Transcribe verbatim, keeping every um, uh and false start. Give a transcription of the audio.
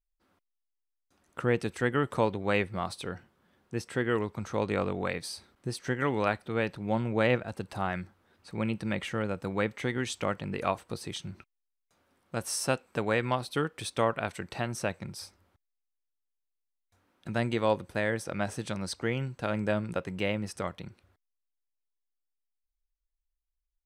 Create a trigger called Wave Master. This trigger will control the other waves. This trigger will activate one wave at a time, so we need to make sure that the wave triggers start in the off position. Let's set the Wave Master to start after ten seconds. And then give all the players a message on the screen telling them that the game is starting.